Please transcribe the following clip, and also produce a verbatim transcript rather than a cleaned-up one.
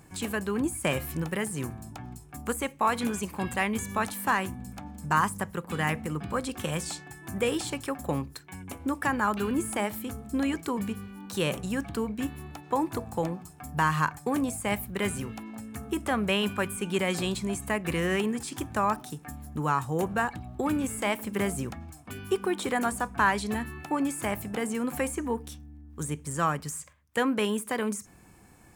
ativa do Unicef no Brasil. Você pode nos encontrar no Spotify. Basta procurar pelo podcast Deixa que eu conto, no canal do Unicef no YouTube, que é youtube ponto com barra Unicef Brasil. E também pode seguir a gente no Instagram e no TikTok, no arroba Unicef Brasil. E curtir a nossa página Unicef Brasil no Facebook. Os episódios também estarão disponíveis